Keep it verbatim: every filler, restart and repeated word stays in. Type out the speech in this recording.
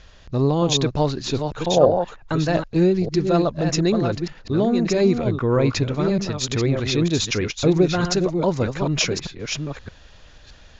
The large deposits of coal and their early development in England long gave a great advantage to English industry over that of other countries.